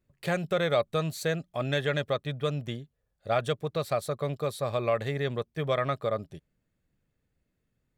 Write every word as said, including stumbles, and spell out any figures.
ପକ୍ଷାନ୍ତରେ ରତନ୍ ସେନ୍ ଅନ୍ୟ ଜଣେ ପ୍ରତିଦ୍ୱନ୍ଦ୍ୱୀ ରାଜପୁତ ଶାସକଙ୍କ ସହ ଲଢ଼େଇରେ ମୃତ୍ୟୁବରଣ କରନ୍ତି ।